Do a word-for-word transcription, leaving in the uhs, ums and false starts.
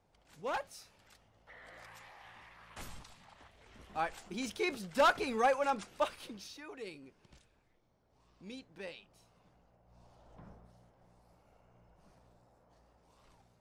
What? Alright, he keeps ducking right when I'm fucking shooting. Meat bait.